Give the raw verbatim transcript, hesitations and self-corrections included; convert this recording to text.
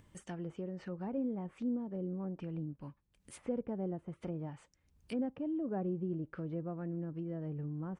establecieron su hogar en la cima del monte Olimpo, cerca de las estrellas. En aquel lugar idílico llevaban una vida de lo más